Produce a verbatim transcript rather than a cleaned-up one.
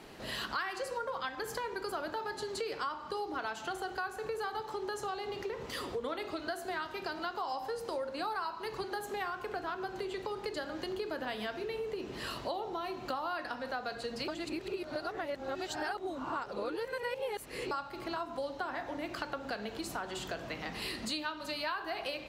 I just want to understand because Amitabh Bachchan ji आप तो महाराष्ट्र सरकार से भी ज्यादा खुंदस वाले निकले। उन्होंने खुंदस में आके कंगना का ऑफिस तोड़ दिया और आपने खुंदस में आके प्रधानमंत्री जी को उनके जन्मदिन की बधाइयां भी नहीं दी। Oh my God Amitabh Bachchan ji, आपके खिलाफ बोलता है उन्हें खत्म करने की साजिश करते हैं। जी हाँ, मुझे याद है एक